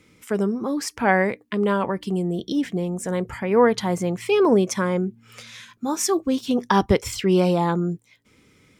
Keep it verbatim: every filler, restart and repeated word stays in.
for the most part, I'm now working in the evenings and I'm prioritizing family time. I'm also waking up at three a.m.,